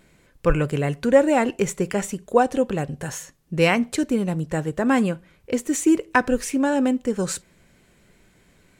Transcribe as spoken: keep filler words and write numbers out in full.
por lo que la altura real es de casi cuatro plantas. De ancho tiene la mitad de tamaño, es decir, aproximadamente dos.